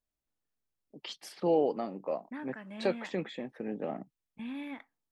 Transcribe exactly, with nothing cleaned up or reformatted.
きつそう、なんか。なんかね。めっちゃクシュンクシュンするじゃん。ねえ。